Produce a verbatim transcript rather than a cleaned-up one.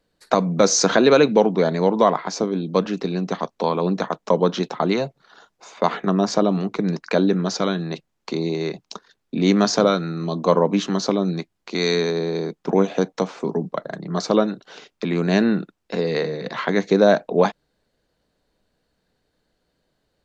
طب بس خلي بالك برضو، يعني برضو على حسب البادجت اللي انت حطاه. لو انت حاطاه بادجت عالية، فاحنا مثلا ممكن نتكلم مثلا انك إيه، ليه مثلا ما تجربيش مثلا انك إيه، تروحي حتة في اوروبا، يعني مثلا اليونان، إيه، حاجة كده